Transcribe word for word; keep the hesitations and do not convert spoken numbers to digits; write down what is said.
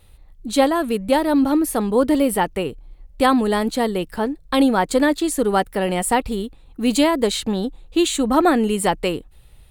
ज्याला विद्यारंभम संबोधले जाते, त्या मुलांच्या लेखन आणि वाचनाची सुरुवात करण्यासाठी विजयादशमी ही शुभ मानली जाते.